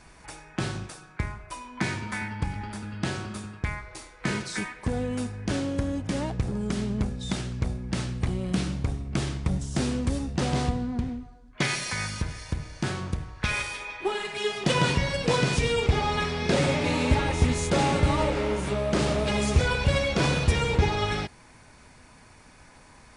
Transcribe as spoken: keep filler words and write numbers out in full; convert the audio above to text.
It's a great big let loose, yeah, I'm feeling down. When you get what you want, baby, I should start over. It's nothing but to want.